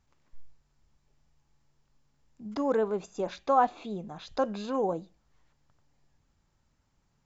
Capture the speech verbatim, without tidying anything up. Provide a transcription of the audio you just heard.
дуры вы все что афина что джой